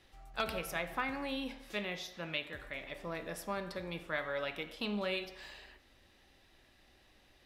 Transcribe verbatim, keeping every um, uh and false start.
Okay, so I finally finished the Maker Crate. I feel like this one took me forever. Like, it came late.